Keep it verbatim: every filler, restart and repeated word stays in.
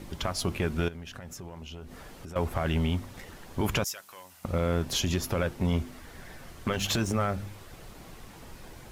czasu, kiedy mieszkańcy Łomży zaufali mi. Wówczas jako trzydziestoletni mężczyzna